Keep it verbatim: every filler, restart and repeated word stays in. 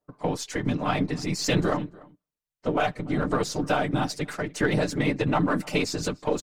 for post-treatment Lyme disease syndrome. The lack of universal diagnostic criteria has made the number of cases of post